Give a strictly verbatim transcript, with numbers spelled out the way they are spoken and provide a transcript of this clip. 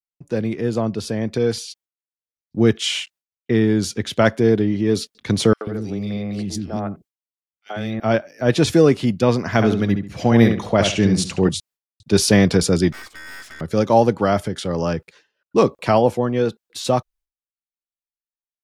than he is on DeSantis, which is expected. He is conservative leaning. He's not. I mean, I, I just feel like he doesn't have as many pointed questions towards DeSantis as he. I feel like all the graphics are like, look, California sucks.